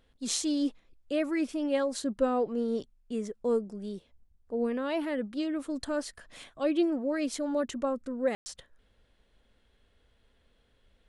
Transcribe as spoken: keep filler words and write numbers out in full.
You see, everything else about me is ugly. But when I had a beautiful tusk, I didn't worry so much about the rest.